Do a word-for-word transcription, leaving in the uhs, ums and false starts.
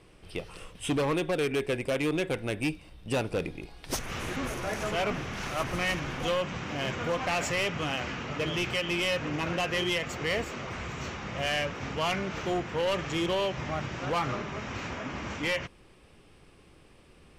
किया। सुबह होने पर रेलवे के अधिकारियों ने घटना की जानकारी दी। सर, अपने जो कोटा से दिल्ली के लिए Nanda Devi express one two four zero one ये